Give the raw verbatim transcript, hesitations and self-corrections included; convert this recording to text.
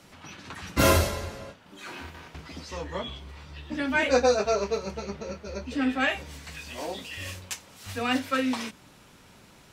What's up, bro? You trying to fight? You trying to fight? No. Then why the fuck you...